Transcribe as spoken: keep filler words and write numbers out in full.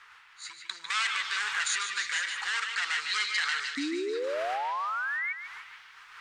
Si tu mano te da ocasión de caer, córtala y échala al espíritu.